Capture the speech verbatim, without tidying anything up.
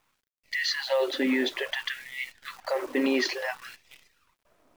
This is also used to determine a company's level.